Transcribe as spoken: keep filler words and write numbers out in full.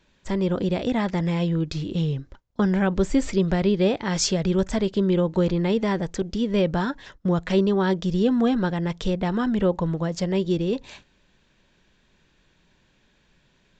ngwatanĩro ĩrĩa ĩrathana ya U D A. Honorable Cecily Mbarire aciarirwo tarĩki mĩrongo ĩrĩ na ithathatũ Dithemba mwaka-inĩ wa ngiri ĩmwe magana kenda ma mĩrongo mũgwanja na igĩrĩ